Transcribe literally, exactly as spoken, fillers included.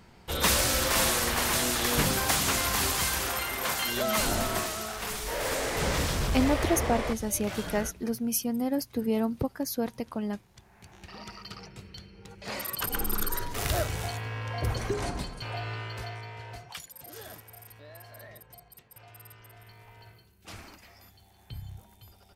En otras partes asiáticas, los misioneros tuvieron poca suerte con la